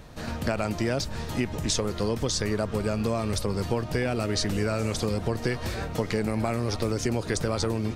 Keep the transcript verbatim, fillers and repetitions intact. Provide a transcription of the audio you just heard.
garantías y, y sobre todo pues seguir apoyando a nuestro deporte, a la visibilidad de nuestro deporte, porque no en vano nosotros decimos que este va a ser un,